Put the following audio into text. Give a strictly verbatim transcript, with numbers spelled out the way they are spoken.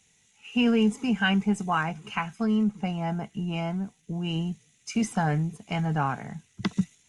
He leaves behind his wife, Kathleen Pham Yen Ooi, two sons, and a daughter.